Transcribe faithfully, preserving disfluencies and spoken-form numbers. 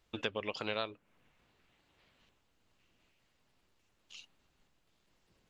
por lo general.